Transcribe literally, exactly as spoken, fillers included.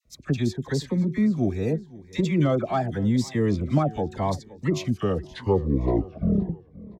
It's producer Chris from The Bugle here. Did you know that I have a new series of my podcast, Richie Firth Travel Hub?